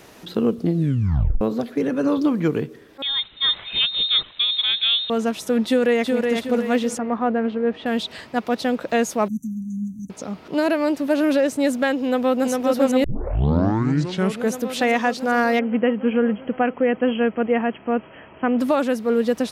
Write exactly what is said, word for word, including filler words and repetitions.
Absolutnie nie. Bo za chwilę będą znów dziury. Bo zawsze są dziury, jak dziury, ktoś podwozi samochodem, żeby wsiąść na pociąg e, słabo. Co? No remont uważam, że jest niezbędny, no bo, no, bo dosłownie ciężko jest tu przejechać, na, jak widać dużo ludzi tu parkuje też, żeby podjechać pod sam dworzec, bo ludzie też